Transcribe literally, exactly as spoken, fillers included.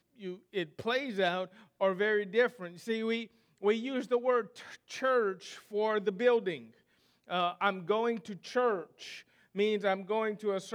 you it plays out are very different. See, we, we use the word t- church for the building. Uh, I'm going to church means I'm going to a